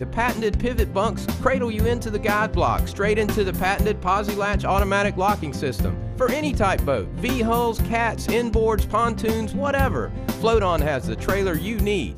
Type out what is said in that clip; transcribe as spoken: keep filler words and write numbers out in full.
The patented pivot bunks cradle you into the guide block, straight into the patented Posi-Latch automatic locking system. For any type boat, V-hulls, cats, inboards, pontoons, whatever, Float On has the trailer you need.